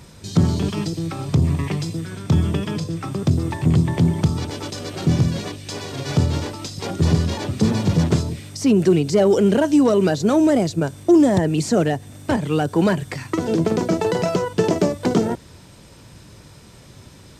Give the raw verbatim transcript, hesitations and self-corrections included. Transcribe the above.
Sintonitzeu Ràdio El Masnou Maresme, una emissora per la comarca.